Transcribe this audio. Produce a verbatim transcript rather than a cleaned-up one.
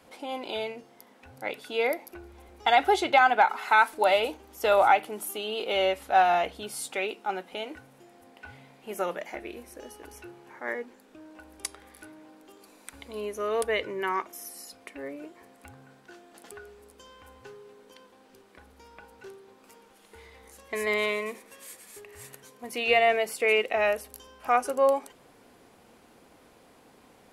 pin in right here, and I push it down about halfway so I can see if uh, he's straight on the pin. He's a little bit heavy, so this is hard. And he's a little bit not straight. And then once you get him as straight as possible,